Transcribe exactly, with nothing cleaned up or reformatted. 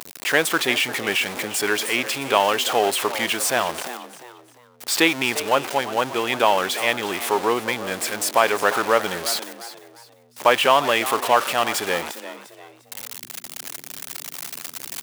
The Transportation Commission considers eighteen dollars tolls for Puget Sound. State needs one point one billion dollars annually for road maintenance in spite of record revenues. By John Lay for Clark County Today.